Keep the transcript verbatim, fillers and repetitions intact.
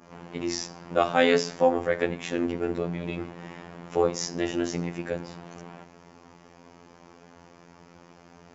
It is the highest form of recognition given to a building for its national significance.